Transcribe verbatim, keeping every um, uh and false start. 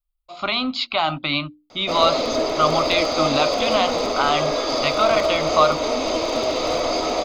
French campaign, he was promoted to lieutenant and decorated for